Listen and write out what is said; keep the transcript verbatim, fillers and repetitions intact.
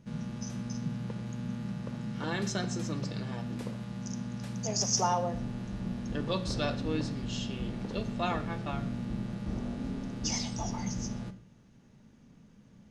I'm sensing something's gonna happen. There's a flower. There are books about toys and machines. Oh, flower, hi flower. Get it, North.